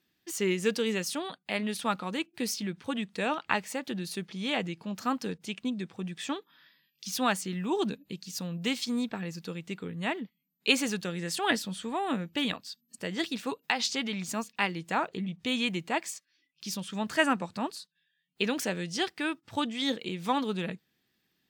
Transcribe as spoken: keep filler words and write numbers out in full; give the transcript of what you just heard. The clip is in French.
Ces autorisations, elles ne sont accordées que si le producteur accepte de se plier à des contraintes techniques de production qui sont assez lourdes et qui sont définies par les autorités coloniales. Et ces autorisations, elles sont souvent payantes. C'est-à-dire qu'il faut acheter des licences à l'État et lui payer des taxes qui sont souvent très importantes. Et donc ça veut dire que produire et vendre de la